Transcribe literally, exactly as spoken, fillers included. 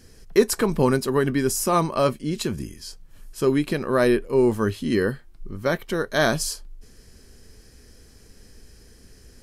its components are going to be the sum of each of these. So we can write it over here, vector s